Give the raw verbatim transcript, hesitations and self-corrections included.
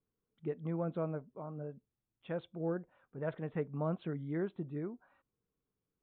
get new ones on the on the chessboard, but that's going to take months or years to do.